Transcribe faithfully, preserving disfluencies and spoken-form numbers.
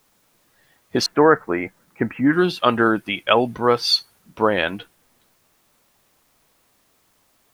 Historically, computers under the Elbrus brand